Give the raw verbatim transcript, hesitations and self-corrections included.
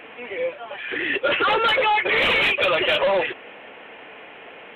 Oh my god, Greg! I feel like at home.